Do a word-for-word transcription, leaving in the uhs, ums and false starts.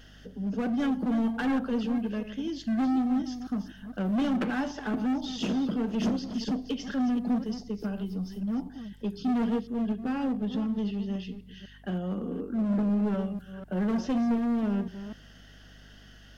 On voit bien comment, à l'occasion de la crise, le ministre euh, met en place, avance sur euh, des choses qui sont extrêmement contestées par les enseignants et qui ne répondent pas aux besoins des usagers. Euh, le, euh, l'enseignement euh,